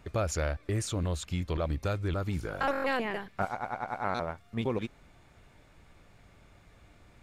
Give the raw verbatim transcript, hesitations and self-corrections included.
¿Qué pasa? Eso nos quitó la mitad de la vida. Ah, ah, ah, ah, ah, mi